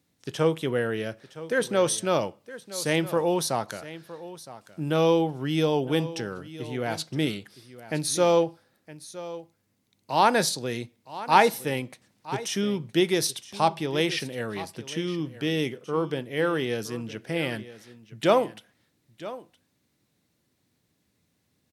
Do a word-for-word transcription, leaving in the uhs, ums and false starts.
The Tokyo area, the Tokyo there's, no area. Snow. there's no Same snow. For Osaka. Same for Osaka. No real no winter, real if you ask winter, me. You ask and me. so, and so, honestly, honestly I think the I two think biggest the two population biggest areas, population the two areas, big the two urban big areas, urban in, Japan, areas in Japan, don't, don't